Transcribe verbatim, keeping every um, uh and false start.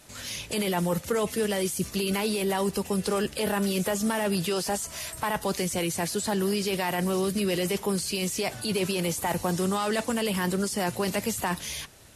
En el amor propio, la disciplina y el autocontrol, herramientas maravillosas para potencializar su salud y llegar a nuevos niveles de conciencia y de bienestar. Cuando uno habla con Alejandro, uno se da cuenta que está